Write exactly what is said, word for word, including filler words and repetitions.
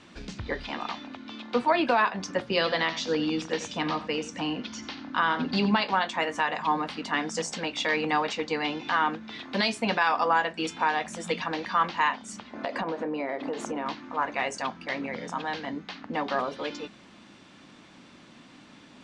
your camo. Before you go out into the field and actually use this camo face paint, um, you might want to try this out at home a few times just to make sure you know what you're doing. Um, the nice thing about a lot of these products is they come in compacts that come with a mirror, because, you know, a lot of guys don't carry mirrors on them, and no girl is really taking